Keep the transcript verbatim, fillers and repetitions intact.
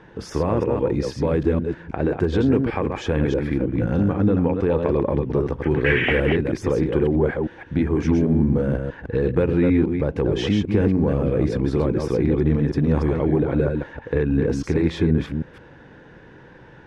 إصرار الرئيس بايدن على تجنب حرب شاملة في لبنان، مع أن المعطيات على الأرض تقول غير ذلك. إسرائيل تلوح بهجوم بري بات وشيكا، ورئيس الوزراء الإسرائيلي بنيامين نتنياهو يحول على الاسكليشن